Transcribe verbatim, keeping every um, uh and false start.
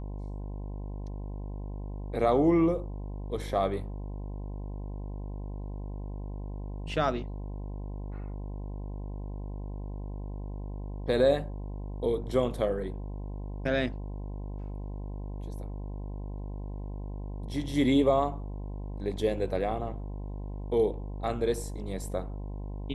Raul o Xavi? Xavi. Pelé o John Terry? Pelé. Ci sta. Gigi Riva, leggenda italiana, o Andres Iniesta?